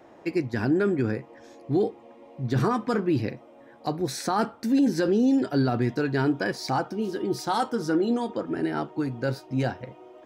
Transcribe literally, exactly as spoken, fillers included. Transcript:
कि जहन्नम जो है वो जहाँ पर भी है, अब वो सातवीं ज़मीन अल्लाह बेहतर जानता है, सातवीं इन सात ज़मीनों पर मैंने आपको एक दर्स दिया है